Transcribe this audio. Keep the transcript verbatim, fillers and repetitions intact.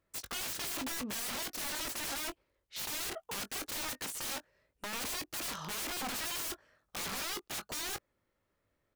share auto चालकस्य निरन्तरहौराभौरा अहं तको